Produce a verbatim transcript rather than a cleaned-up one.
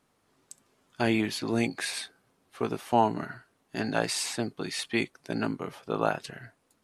I use links for the former, and I simply speak the number for the latter.